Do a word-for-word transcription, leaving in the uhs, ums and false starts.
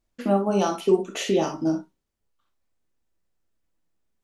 为什么要喂羊蹄，我不吃羊呢？